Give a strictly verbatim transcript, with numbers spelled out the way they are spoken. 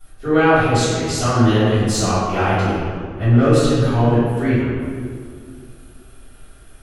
Throughout history, some men had sought the ideal, and most had called it freedom.